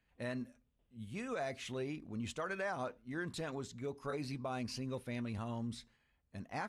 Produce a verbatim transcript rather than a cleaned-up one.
And you actually, when you started out, your intent was to go crazy buying single-family homes. And after